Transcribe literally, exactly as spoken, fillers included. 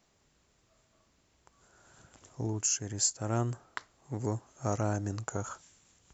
лучший ресторан в раменках